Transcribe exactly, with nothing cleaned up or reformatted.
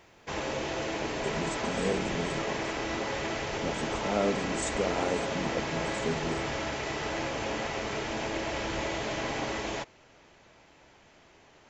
It was glaring me off, not a cloud in the sky, not a breath of wind.